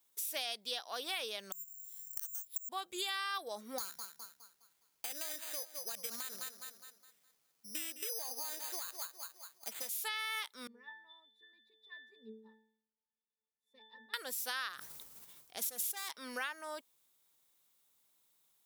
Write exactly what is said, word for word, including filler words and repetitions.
sɛ deɛ ɔyɛeɛ no abasobɔ biara wɔ ho a ɛno nso wɔde ma no. Biribi wɔ hɔ nso a ɛsɛ sɛ mmara no tumi twitwa gye nipa. Sɛ ɛba no saa a ɛsɛ sɛ mmara no